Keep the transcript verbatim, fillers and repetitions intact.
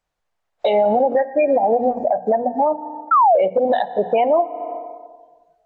آه، منى زكي اللي عجبني في افلامها آه، فيلم افريكانو.